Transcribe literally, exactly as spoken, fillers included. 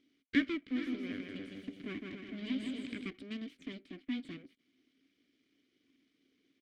Other possibilities support the creation of administrative regions.